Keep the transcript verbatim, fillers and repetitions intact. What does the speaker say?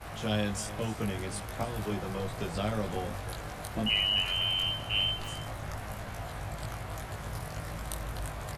Giants opening is probably the most desirable. Um,